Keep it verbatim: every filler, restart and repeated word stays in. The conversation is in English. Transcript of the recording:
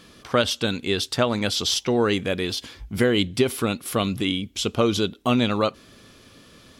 Preston is telling us a story that is very different from the supposed uninterrupted